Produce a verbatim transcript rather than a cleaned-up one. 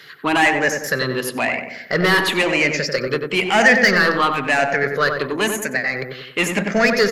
when I listen in this way. And that's really interesting. The, the other thing I love about the reflective listening is the point is